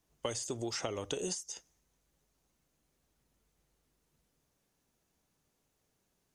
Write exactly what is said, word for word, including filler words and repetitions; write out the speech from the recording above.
Weißt du, wo Charlotte ist?